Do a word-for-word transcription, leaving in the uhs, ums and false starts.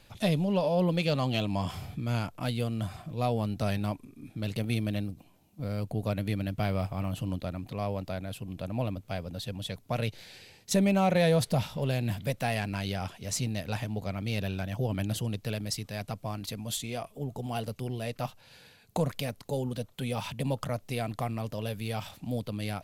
Ei mulla ole ollut mikään ongelma. Mä aion lauantaina, melkein viimeinen kuukauden viimeinen päivä, anoin sunnuntaina, mutta lauantaina ja sunnuntaina molemmat päivät on semmoisia pari seminaaria, josta olen vetäjänä ja, ja sinne lähden mukana mielellään ja huomenna suunnittelemme sitä ja tapaan semmoisia ulkomailta tulleita korkeat koulutettuja demokratian kannalta olevia muutamia